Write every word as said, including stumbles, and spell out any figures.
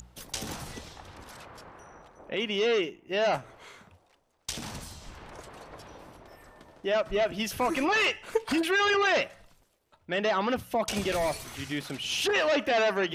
eighty-eight, yeah. Yep, yep, he's fucking lit! He's really lit! Mende, I'm gonna fucking get off if you do some shit like that ever again.